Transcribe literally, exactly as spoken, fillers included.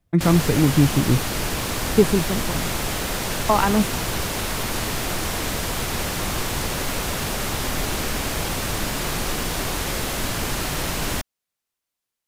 Han kom til enogtyve studiet. Det er fuldstændig godt. Og Anders?